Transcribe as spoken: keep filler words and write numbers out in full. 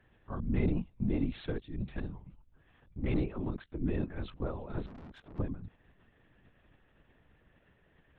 are many, many such in town, many amongst the men as well as amongst the women.